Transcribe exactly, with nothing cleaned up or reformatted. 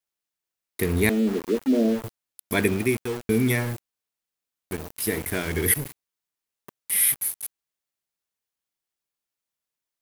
Từng danh một giấc mơ, bà đừng có đi đâu nữa nha. Mình dạy khờ được.